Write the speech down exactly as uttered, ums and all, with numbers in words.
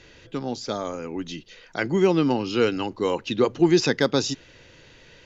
Exactement ça, Rudy. Un gouvernement jeune encore, qui doit prouver sa capacité